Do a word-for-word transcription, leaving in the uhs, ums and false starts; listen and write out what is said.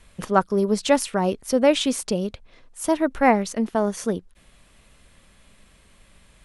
Luckily was just right, so there she stayed, said her prayers, and fell asleep.